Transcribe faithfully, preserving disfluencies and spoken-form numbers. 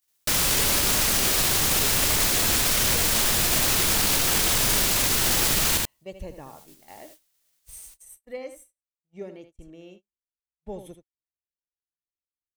ve tedaviler, stres yönetimi bozuk.